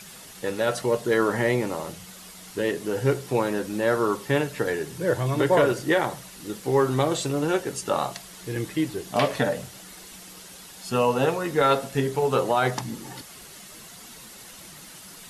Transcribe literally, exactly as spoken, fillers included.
and that's what they were hanging on. They the hook point had never penetrated. They're hung on the bar. Because yeah, the forward motion of the hook had stopped. It impedes it. Okay. So then we got the people that like